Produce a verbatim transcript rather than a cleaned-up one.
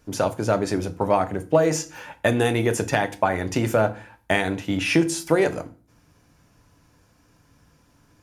himself, because obviously it was a provocative place, and then he gets attacked by Antifa, and he shoots three of them.